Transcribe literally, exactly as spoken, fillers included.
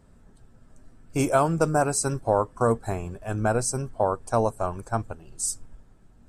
He owned the Medicine Park Propane and Medicine Park Telephone companies.